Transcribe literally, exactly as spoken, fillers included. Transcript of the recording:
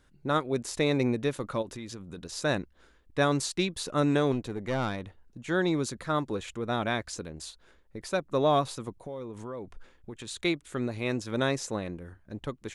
Notwithstanding the difficulties of the descent, down steeps unknown to the guide, the journey was accomplished without accidents, except the loss of a coil of rope, which escaped from the hands of an Icelander and took the